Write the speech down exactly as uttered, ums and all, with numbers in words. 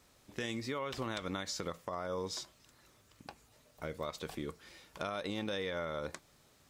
things. You always want to have a nice set of files. I've lost a few. Uh, and a uh,